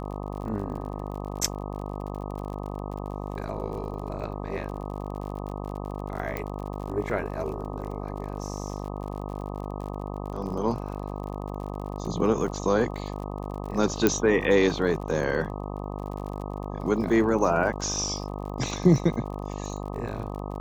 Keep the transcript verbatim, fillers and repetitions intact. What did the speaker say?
Hmm. L, oh man. Alright, let me try an L in the middle, I guess. L in the middle? This is what it looks like. Yeah. Let's just say A is right there. It wouldn't okay. be relax. Yeah.